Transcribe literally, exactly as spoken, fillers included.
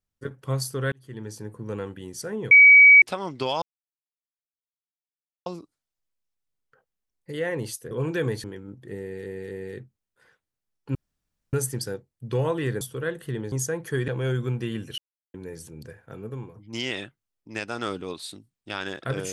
Ve pastoral kelimesini kullanan bir insan yok. Tamam, doğal E Yani işte onu demeye çalışıyorum. Ee, nasıl diyeyim sana? Doğal yerine pastoral kelimesi insan köyde yapmaya uygun değildir benim nezdimde. Anladın mı? niye? Neden öyle olsun? Yani Abi